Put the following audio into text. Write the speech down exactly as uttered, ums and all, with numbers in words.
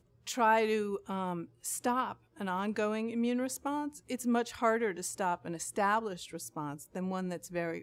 try to um, stop an ongoing immune response, it's much harder to stop an established response than one that's very